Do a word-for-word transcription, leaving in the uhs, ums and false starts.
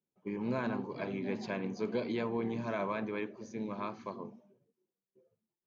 Uyu mwana ngo aririra cyane inzoga iyo abonye hari abandi bari kuzinywa hafi aho.